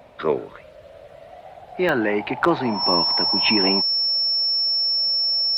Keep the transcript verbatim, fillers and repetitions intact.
Trori. E a lei che cosa importa cucire in